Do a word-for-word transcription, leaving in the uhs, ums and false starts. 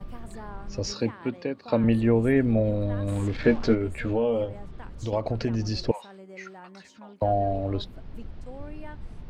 ça serait peut-être améliorer mon le fait, euh, tu vois, euh, de raconter des histoires. Je suis pas très fort dans le